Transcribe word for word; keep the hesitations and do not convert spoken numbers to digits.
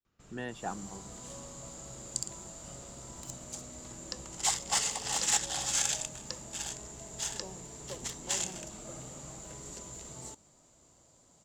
ماشي يا عم اهو.